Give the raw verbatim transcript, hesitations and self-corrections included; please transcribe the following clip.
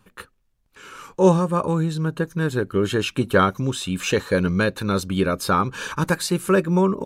Ohava Ohyzmetek neřekl, že škyťák musí všechen med nazbírat sám, a tak si flegmon